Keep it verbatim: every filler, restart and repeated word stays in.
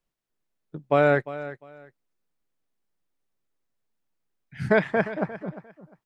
Bayağı